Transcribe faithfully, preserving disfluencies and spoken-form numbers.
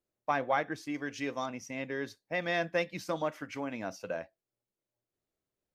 by wide receiver Giovanni Sanders. Hey, man, thank you so much for joining us today.